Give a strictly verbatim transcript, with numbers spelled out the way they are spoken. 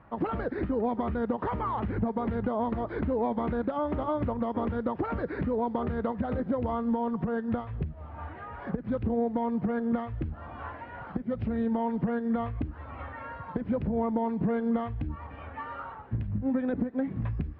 Follow me, you want to come on, no bunny dong, you want to dong dong dong, no bunny dong. Follow me, you want to dong. Tell if you one month pregnant, if you're two month pregnant, if you're three month pregnant, if you're four month pregnant. Bring the picnic.